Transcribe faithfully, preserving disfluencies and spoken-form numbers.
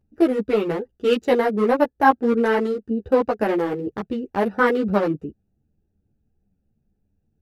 रूपेण केचन गुणवत्तापूर्णानि पीठोपकरणानि अपि अर्हानि भवन्ति।